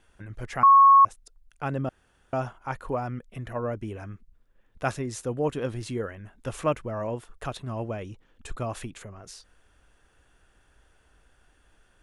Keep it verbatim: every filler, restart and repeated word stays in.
and Patrast anima aquam intorobilem. That is, the water of his urine, the flood whereof, cutting our way, took our feet from us.